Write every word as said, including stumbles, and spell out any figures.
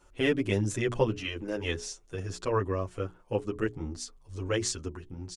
Here begins the apology of Nennius, the historiographer of the Britons, of the race of the Britons,